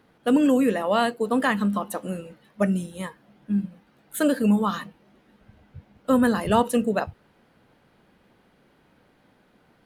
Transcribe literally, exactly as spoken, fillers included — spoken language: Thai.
แล้วมึงรู้อยู่แล้วว่ากูต้องการคำตอบจากมึงวันนี้อ่ะอืมซึ่งก็คือเมื่อวานเออมันหลายรอบจนกูแบบ